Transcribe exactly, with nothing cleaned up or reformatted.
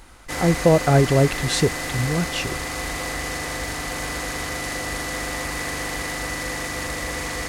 I thought I'd like to sit and watch you.